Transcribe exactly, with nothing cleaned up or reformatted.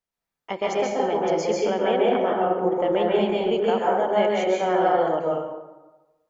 Aquesta comença simplement amb el comportament que indica una reacció de l'entorn.